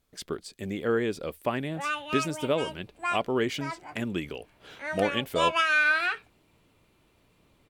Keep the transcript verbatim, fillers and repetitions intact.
experts in the areas of finance, business development, operations, and legal. More info